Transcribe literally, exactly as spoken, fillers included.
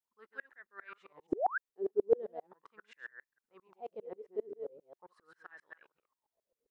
liquid preparations as the liniment or tincture may be taken extensively or suicidally.